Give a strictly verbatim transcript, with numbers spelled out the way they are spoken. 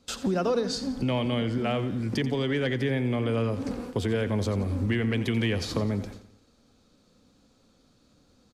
cuidadores. No, no, el, la, el tiempo de vida que tienen no le da posibilidad de conocernos. Viven veintiún días solamente.